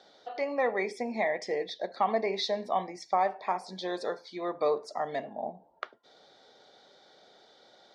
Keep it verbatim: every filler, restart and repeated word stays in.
Reflecting their racing heritage, accommodations on these five passengers or fewer boats are minimal.